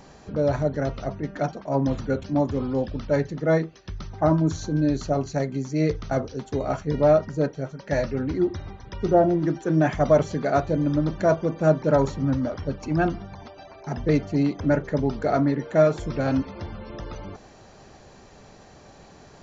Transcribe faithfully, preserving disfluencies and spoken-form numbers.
በሀገራት አፍሪካ ተቃውሞት ገጥሞ ዘሎ ጉዳይ ትግራይ ሐሙስ ንሳልሳይ ጊዜ ኣብ እፁ ኣኺባ ዘተካየደሉ እዩ ሱዳንን ግብፅና ሓባር ስጋኣተን ንምምካት ወተሃደራዊ ስምምዕ ፈጺመን ዓበይቲ መርከብ ውግእ ኣሜሪካ ሱዳን